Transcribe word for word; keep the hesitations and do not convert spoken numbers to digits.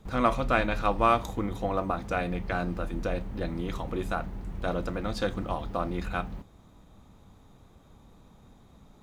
ทางเราเข้าใจนะครับว่าคุณคงลำบากใจในการตัดสินใจอย่างนี้ของบริษัทแต่เราจำเป็นต้องเชิญคุณออกตอนนี้ครับ